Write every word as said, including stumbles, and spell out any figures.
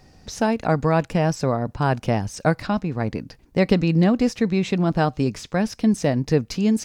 Cite our broadcasts or our podcasts are copyrighted. There can be no distribution without the express consent of T N C